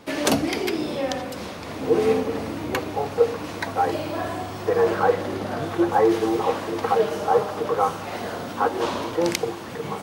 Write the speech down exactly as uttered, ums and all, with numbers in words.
Der ein halbes Eisen auf den Kaltseid gebracht, hat es wieder gut gemacht.